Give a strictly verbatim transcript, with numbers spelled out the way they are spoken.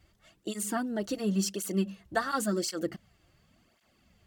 İnsan-makine ilişkisini daha az alışıldık